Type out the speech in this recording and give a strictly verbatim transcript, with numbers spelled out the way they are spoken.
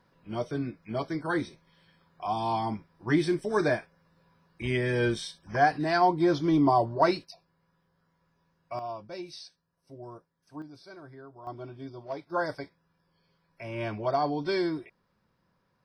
Nothing, nothing crazy. Um, reason for that is that now gives me my white uh, base for through the center here, where I'm going to do the white graphic. And what I will do